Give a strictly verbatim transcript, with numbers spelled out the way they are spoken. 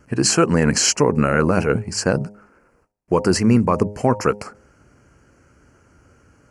"It is certainly an extraordinary letter," he said. "What does he mean by the portrait?"